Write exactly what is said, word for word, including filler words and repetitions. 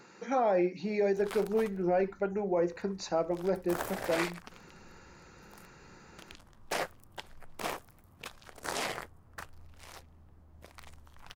Rhai hi oedd y gyflwynwraig fenywaidd cyntaf yng ngwledydd Prydain.